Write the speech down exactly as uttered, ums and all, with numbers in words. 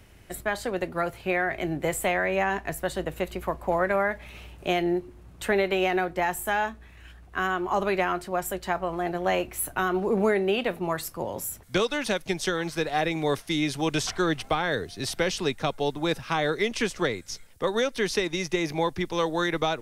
Especially with the growth here in this area, especially the fifty-four corridor in Trinity and Odessa, um, all the way down to Wesley Chapel and Land O'Lakes, um, we're in need of more schools. Builders have concerns that adding more fees will discourage buyers, especially coupled with higher interest rates. But realtors say these days more people are worried about